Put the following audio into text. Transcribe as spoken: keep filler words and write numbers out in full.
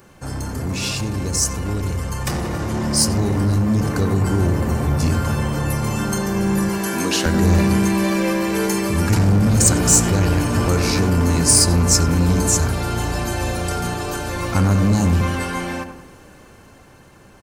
Ущелья створі, словно нитка в иголку вдета. Мы шагаем, в гримасах скалят обожженные солнцем лица, а над нами